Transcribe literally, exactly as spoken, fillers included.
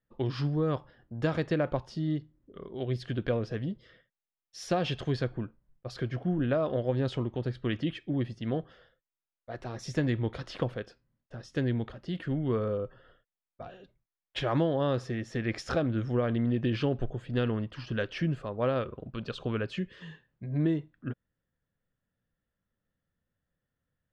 au joueur d'arrêter la partie euh, au risque de perdre sa vie, ça j'ai trouvé ça cool. Parce que du coup là on revient sur le contexte politique où effectivement bah, tu as un système démocratique en fait. Tu as un système démocratique où euh, bah, clairement hein, c'est, c'est l'extrême de vouloir éliminer des gens pour qu'au final on y touche de la thune, enfin voilà, on peut dire ce qu'on veut là-dessus, mais le